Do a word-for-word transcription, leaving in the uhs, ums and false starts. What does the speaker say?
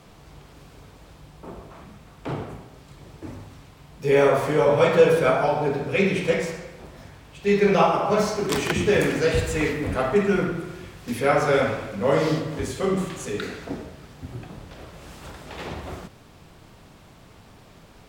Der für heute verordnete Predigtext steht in der Apostelgeschichte im sechzehnten Kapitel, die Verse neun bis fünfzehn.